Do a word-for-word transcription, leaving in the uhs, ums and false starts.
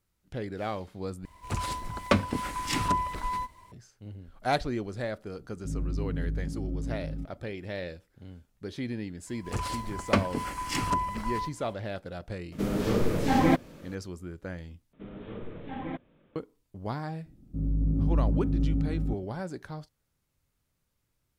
paid it off was the mm-hmm. Actually, it was half the, because it's a resort and everything, so it was half. I paid half, mm. but she didn't even see that. She just saw, yeah, she saw the half that I paid, and this was the thing. But why? Hold on, what did you pay for? Why is it cost?